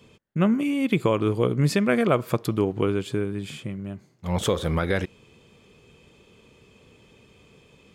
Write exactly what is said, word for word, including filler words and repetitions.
Non mi ricordo, mi sembra che l'ha fatto dopo L'esercito delle scimmie. Non lo so, se magari